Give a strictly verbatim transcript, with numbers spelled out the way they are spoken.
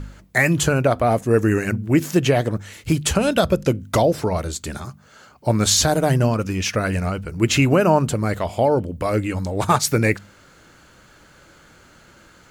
and turned up after every round with the jacket on. He turned up at the Golf Writers dinner on the Saturday night of the Australian Open, which he went on to make a horrible bogey on the last the next.